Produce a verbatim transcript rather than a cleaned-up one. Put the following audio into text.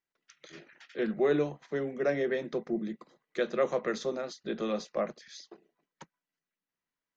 El vuelo fue un gran evento público, que atrajo a personas de todas partes.